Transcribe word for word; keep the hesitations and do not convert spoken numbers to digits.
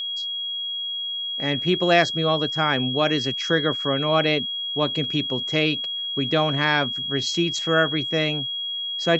And people ask me all the time, what is a trigger for an audit? What can people take? We don't have receipts for everything. So I